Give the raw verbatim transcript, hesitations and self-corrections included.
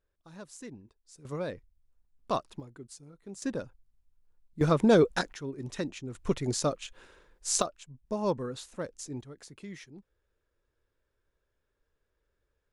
I have sinned, c'est vrai. But, my good sir, consider. You have no actual intention of putting such, such barbarous threats into execution.